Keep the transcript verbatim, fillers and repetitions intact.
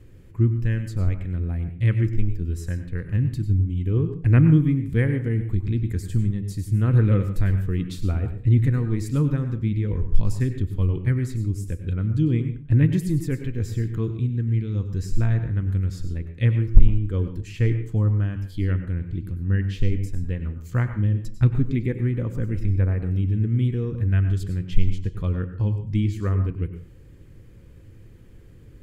group ten so I can align everything to the center and to the middle. And I'm moving very, very quickly because two minutes is not a lot of time for each slide. And you can always slow down the video or pause it to follow every single step that I'm doing. And I just inserted a circle in the middle of the slide, and I'm going to select everything, go to shape format. Here I'm going to click on merge shapes and then on fragment. I'll quickly get rid of everything that I don't need in the middle, and I'm just going to change the color of these rounded rectangles.